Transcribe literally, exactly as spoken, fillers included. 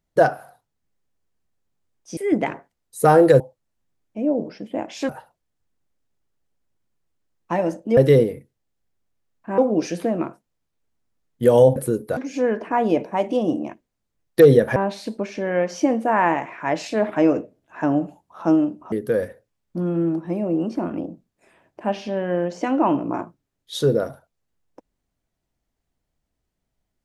的，是的。三个没有五十岁啊，是。还有拍六，电影，还有五十岁嘛？有字是的，不是他也拍电影呀？对，也拍，他是不是现在还是很有很很对，嗯很有影响力？他是香港的嘛？是的，